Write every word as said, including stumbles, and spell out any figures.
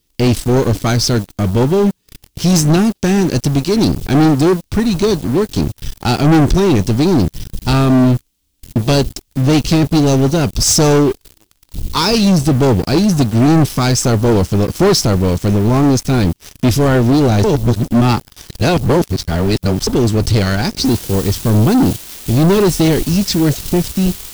a four or five star uh, Bobo, he's not bad at the beginning. I mean, they're pretty good working. Uh, I mean, playing at the beginning. Um, but they can't be leveled up. So I used the Bobo. I used the green five star Bobo for the four star Bobo for the longest time before I realized, oh, ma, that Bobo is what they are actually for is for money. If you notice, they are each worth fifty